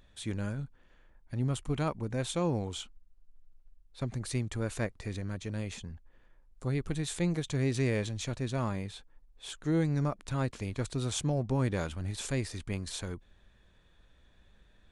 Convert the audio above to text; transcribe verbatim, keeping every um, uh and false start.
you know, and you must put up with their souls." Something seemed to affect his imagination, for he put his fingers to his ears and shut his eyes, screwing them up tightly just as a small boy does when his face is being soaped.